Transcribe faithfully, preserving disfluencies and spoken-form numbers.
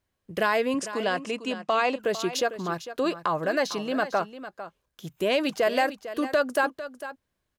Driving स्कुलांतली ती बायल प्रशिक्षक मात्तूय आवडनाशिल्ली म्हाका. कितेंय विचारल्यार तुटक जाप